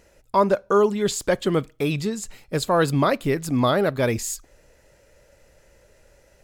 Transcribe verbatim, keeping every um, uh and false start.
on the earlier spectrum of ages. As far as my kids, mine, I've got a